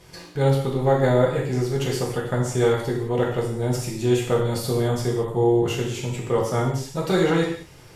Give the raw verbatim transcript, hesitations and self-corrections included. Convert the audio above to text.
Biorąc pod uwagę, jakie zazwyczaj są frekwencje w tych wyborach prezydenckich, gdzieś pewnie oscylującej wokół sześćdziesiąt procent, no to jeżeli